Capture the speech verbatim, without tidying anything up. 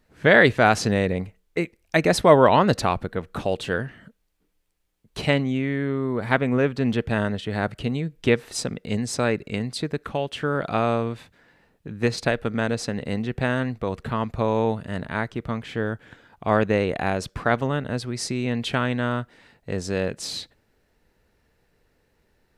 Very fascinating. It, I guess while we're on the topic of culture, can you, having lived in Japan as you have, can you give some insight into the culture of this type of medicine in Japan, both Kampo and acupuncture? Are they as prevalent as we see in China? Is it...